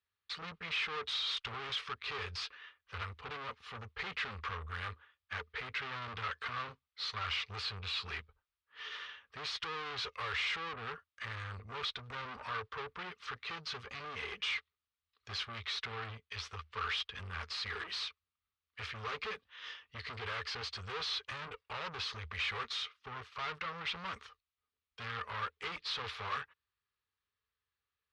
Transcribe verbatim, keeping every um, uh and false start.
Sleepy Shorts Stories for Kids that I'm putting up for the Patreon program at patreon.com slash listen to sleep. These stories are shorter, and most of them are appropriate for kids of any age. This week's story is the first in that series. If you like it, you can get access to this and all the Sleepy Shorts for five dollars a month. There are eight so far,